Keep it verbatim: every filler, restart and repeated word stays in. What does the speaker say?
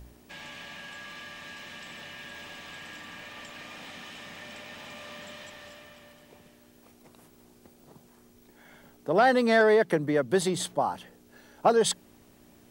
The landing area can be a busy spot. Other